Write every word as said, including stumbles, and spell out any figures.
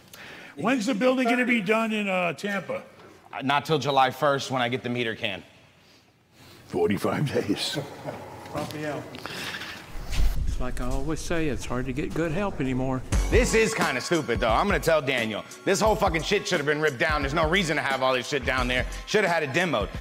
When's the building going to be done in uh, Tampa? Uh, not till July first when I get the meter can. forty-five days. Help me out. It's like I always say, it's hard to get good help anymore. This is kind of stupid, though. I'm going to tell Daniel. This whole fucking shit should have been ripped down. There's no reason to have all this shit down there. Should have had it demoed.